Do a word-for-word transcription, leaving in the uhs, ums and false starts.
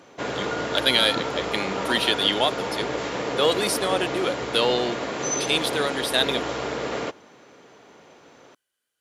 I think I, I can appreciate that you want them to. They'll at least know how to do it. They'll change their understanding of